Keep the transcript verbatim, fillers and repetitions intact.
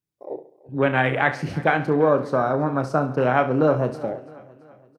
when I actually got into the world. So I want my son to have a little head start.